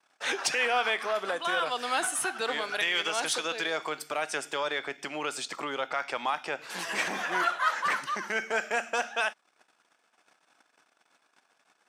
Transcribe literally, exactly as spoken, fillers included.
Čia jo veikla, blėt. Blavo, nu mes įsidirbam. Deividas kažkada turėjo konspiracijos teoriją, kad Timūras iš tikrųjų yra kakė makė.